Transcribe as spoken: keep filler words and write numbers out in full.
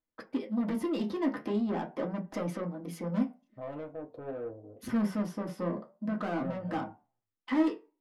くて、もう別に生きなくていいやって思っちゃいそうなんですよね。なるほど。そうそうそうそう。だからなんか、はい、